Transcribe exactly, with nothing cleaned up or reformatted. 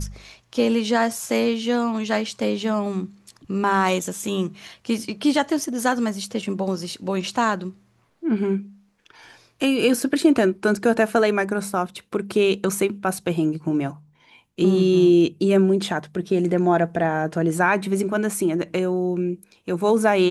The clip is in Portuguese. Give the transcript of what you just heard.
que eles já sejam, já estejam mais, assim, que, que já tenham sido usados, mas estejam em bons, es- bom estado? Uhum. Eu, eu super te entendo, tanto que eu até falei Microsoft, porque eu sempre passo perrengue com o meu. Uhum, E, e é muito chato, porque ele demora pra atualizar. De vez em quando, assim, eu, eu vou usar